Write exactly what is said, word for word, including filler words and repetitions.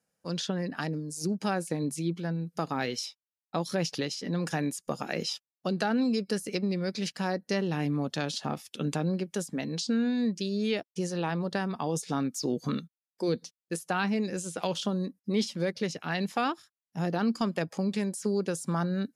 und schon in einem super sensiblen Bereich, auch rechtlich in einem Grenzbereich. Und dann gibt es eben die Möglichkeit der Leihmutterschaft. Und dann gibt es Menschen, die diese Leihmutter im Ausland suchen. Gut, bis dahin ist es auch schon nicht wirklich einfach. Aber dann kommt der Punkt hinzu, dass man